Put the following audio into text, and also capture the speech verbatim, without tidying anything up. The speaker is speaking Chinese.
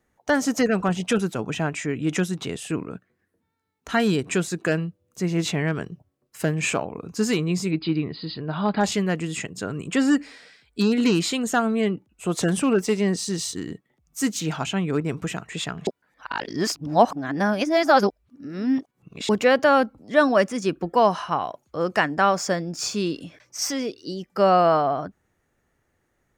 但是这段关系就是走不下去，也就是结束了，他也就是跟这些前任们分手了，这是已经是一个既定的事实。然后他现在就是选择你，就是以理性上面所陈述的这件事实，自己好像有一点不想去相信。嗯，我觉得认为自己不够好而感到生气是一个